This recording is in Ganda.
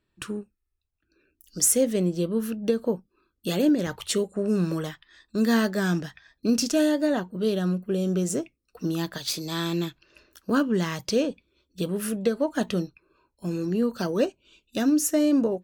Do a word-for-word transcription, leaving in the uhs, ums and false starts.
Museveni gye buvuddeko yalemera ku ky'okuwummula ng'agamba nti tayagala kubeera mukulembeze ku myaka kinaana. Wabula ate gye buvuddeko katono omumyuka we yamusemba